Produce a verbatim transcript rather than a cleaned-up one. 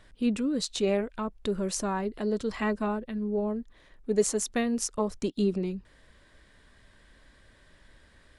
He drew his chair up to her side, a little haggard and worn with the suspense of the evening.